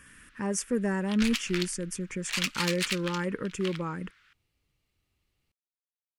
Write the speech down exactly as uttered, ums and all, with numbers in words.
As for that I may choose, said Sir Tristram, either to ride or to abide.